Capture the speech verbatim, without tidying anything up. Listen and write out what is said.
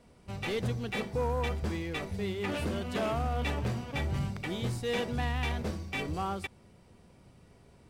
They took me to court where I faced the judge. He said, man, you must